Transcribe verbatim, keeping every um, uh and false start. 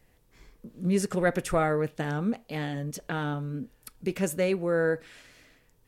musical repertoire with them. And um, because they were